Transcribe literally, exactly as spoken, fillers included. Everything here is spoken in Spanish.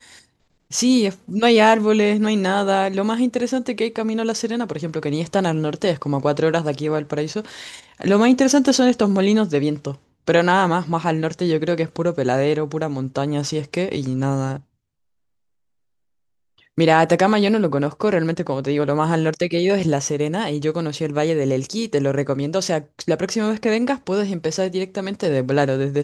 Sí, es- no hay árboles, no hay nada. Lo más interesante que hay camino a La Serena, por ejemplo, que ni es tan al norte, es como a cuatro horas de aquí a Valparaíso. Lo más interesante son estos molinos de viento. Pero nada más, más al norte yo creo que es puro peladero, pura montaña, así es que, y nada. Mira, Atacama yo no lo conozco, realmente como te digo, lo más al norte que he ido es La Serena y yo conocí el Valle del Elqui, te lo recomiendo. O sea, la próxima vez que vengas puedes empezar directamente de, claro, desde